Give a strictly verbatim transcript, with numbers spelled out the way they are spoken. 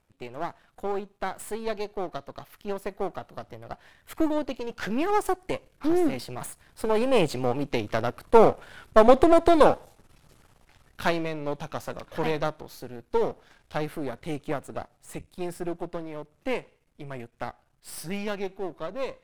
っていうのはこういった吸い上げ効果とか吹き寄せ効果とかっていうのが複合的に組み合わさって発生します。うん、そのイメージも見ていただくと、もともとの海面の高さがこれだとすると、はい、台風や低気圧が接近することによって今言った吸い上げ効果で